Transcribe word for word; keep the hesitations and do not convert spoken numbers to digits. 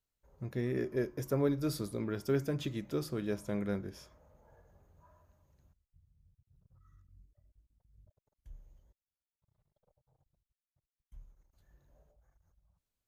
Ok, eh, eh, están bonitos sus nombres. ¿Todavía están chiquitos o ya están grandes?